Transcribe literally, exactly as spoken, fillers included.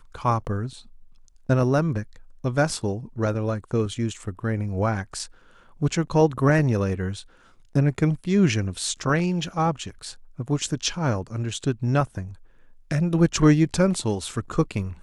coppers, an alembic, a vessel rather like those used for graining wax, which are called granulators, and a confusion of strange objects of which the child understood nothing, and which were utensils for cooking